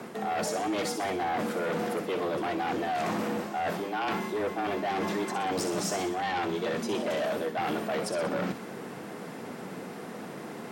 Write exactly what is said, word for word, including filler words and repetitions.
Uh, so let me explain that for, for people that might not know. Uh, if you knock your opponent down three times in the same round, you get a T K O. They're done. The fight's over.